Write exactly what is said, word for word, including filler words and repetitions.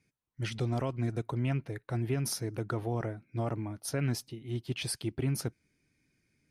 Международные документы, конвенции, договоры, нормы, ценности и этические принципы